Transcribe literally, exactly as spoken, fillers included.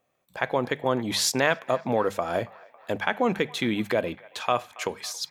Pack one, pick one, you snap up Mortify. And pack one, pick two, you've got a tough choice.